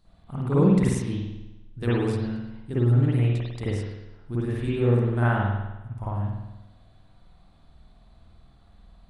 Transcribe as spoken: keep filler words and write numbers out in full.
On going to see, there was an illuminated disc with the figure of a man upon it.